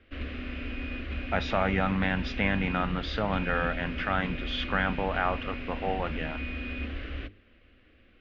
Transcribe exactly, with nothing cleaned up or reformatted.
I saw a young man standing on the cylinder and trying to scramble out of the hole again.